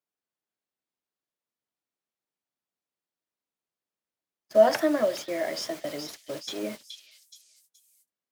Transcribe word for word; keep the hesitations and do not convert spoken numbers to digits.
So last time I was here, I said that it was glitchy.